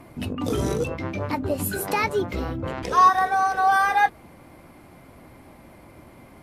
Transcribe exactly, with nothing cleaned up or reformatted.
And this is Daddy Pig.